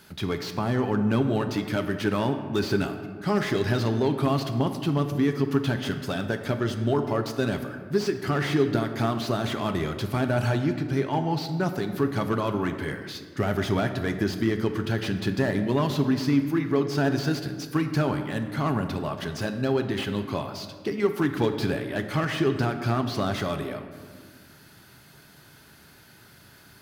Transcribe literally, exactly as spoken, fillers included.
To expire or no warranty coverage at all? Listen up. CarShield has a low-cost month-to-month vehicle protection plan that covers more parts than ever. Visit carshield.com slash audio to find out how you can pay almost nothing for covered auto repairs. Drivers who activate this vehicle protection today will also receive free roadside assistance, free towing, and car rental options at no additional cost. Get your free quote today at carshield.com slash audio.